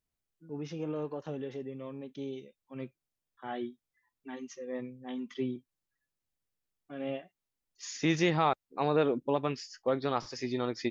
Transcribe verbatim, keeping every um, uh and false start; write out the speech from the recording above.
অভিষেকের লগে কথা হইলো সেদিন, ওর নাকি অনেক high, nine seven nine three, মানে সিজি, হ্যাঁ আমাদের পোলাপান কয়েকজন আছে সিজি অনেক